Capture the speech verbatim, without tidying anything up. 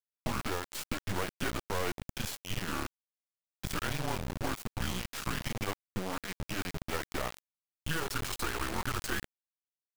guards that you identified this year, is there anyone worth really trading up for and getting that guy? Yeah, it's interesting. I mean, we're going to take